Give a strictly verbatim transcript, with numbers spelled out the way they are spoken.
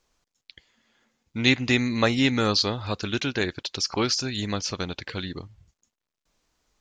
Neben dem Maillet Mörser hatte Little David das größte jemals verwendete Kaliber.